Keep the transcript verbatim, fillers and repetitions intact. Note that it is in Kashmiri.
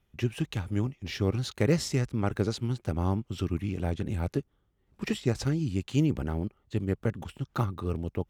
جب سُہ كیاہ میون انشورنس کریا صحت مرکزس منز تمام ضروری علاجن احاطہٕ؟ بہٕ چھس یژھان یہ یقینی بناوُن ز مےٚ پیٹھ گوٚژھ نہٕ کانٛہہ غیر متوقع